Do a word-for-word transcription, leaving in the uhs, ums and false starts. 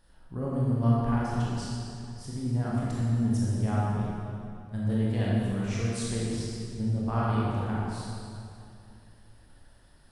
roaming the long passages, sitting down for ten minutes in the gallery, and then again for a short space in the body of the house.